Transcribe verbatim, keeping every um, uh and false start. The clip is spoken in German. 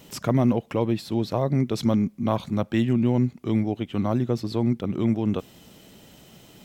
Das kann man auch, glaube ich, so sagen, dass man nach einer B-Junioren irgendwo Regionalligasaison dann irgendwo in der